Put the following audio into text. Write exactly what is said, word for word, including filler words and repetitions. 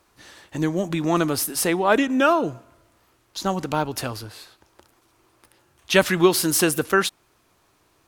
And there won't be one of us that say, well, I didn't know. It's not what the Bible tells us. Jeffrey Wilson says the first